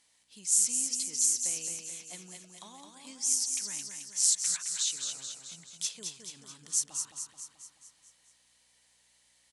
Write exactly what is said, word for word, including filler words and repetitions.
He seized his spade and with all his strength struck Shiro and killed him on the spot.